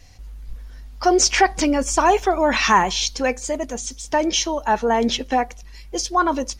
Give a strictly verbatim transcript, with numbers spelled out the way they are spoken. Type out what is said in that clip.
Constructing a cipher or hash to exhibit a substantial avalanche effect is one of its